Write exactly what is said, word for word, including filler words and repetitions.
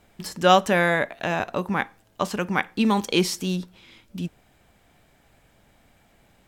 dat er uh, ook maar, als er ook maar iemand is die, die